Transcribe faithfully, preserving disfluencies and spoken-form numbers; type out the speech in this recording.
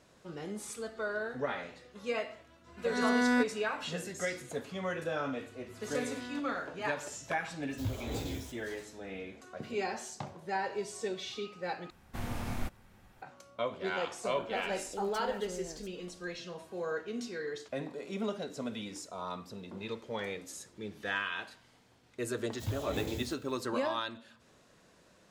men's slipper. Right. Yet there's all these crazy options. This is great sense of humor to them. It's it's the great. sense of humor. Yes. That's fashion that isn't taken too seriously. P S That is so chic that. Oh yeah. Like, so oh yes. Like a lot of this is to me inspirational for interiors. And even looking at some of these, um, some of these needle points. I mean, that is a vintage pillow. I mean, these are the pillows that were yeah. on